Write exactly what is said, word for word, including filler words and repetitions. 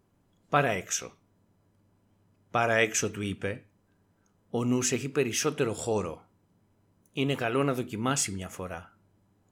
Παραέξω. Παραέξω, του είπε, ο νους έχει περισσότερο χώρο. Είναι καλό να δοκιμάσει μια φορά.